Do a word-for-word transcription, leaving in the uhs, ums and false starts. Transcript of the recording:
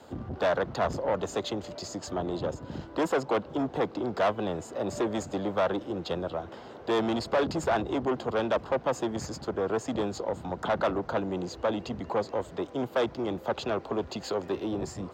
directors or the Section fifty-six managers. This has got impact in governance and service delivery in general. The municipalities are unable to render proper services to the residents of Mokaka local municipality because of the infighting and factional politics of the A N C.